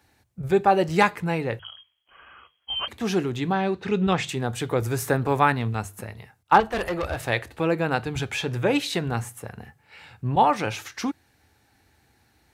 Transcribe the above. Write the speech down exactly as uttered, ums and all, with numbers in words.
wypadać jak najlepiej. Niektórzy ludzie mają trudności na przykład z występowaniem na scenie. Alter ego efekt polega na tym, że przed wejściem na scenę możesz wczuć